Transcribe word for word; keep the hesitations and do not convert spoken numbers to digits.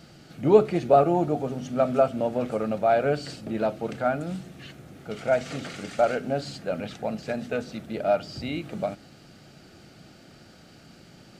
Dua kes baru dua ribu sembilan belas novel coronavirus dilaporkan ke Crisis Preparedness dan Response Center C P R C Kebangsaan.